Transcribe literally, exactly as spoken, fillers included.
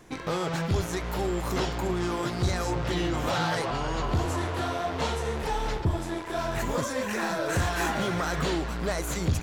Muzyku chrukuju, nie ubywaj. Muzyka, muzyka, muzyka. Nie magu, nice